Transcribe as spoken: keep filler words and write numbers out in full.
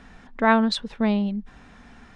drown us with rain.